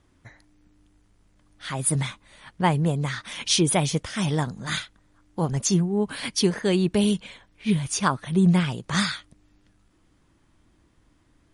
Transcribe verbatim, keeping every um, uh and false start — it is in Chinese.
孩子们，外面呐实在是太冷了，我们进屋去喝一杯热巧克力奶吧。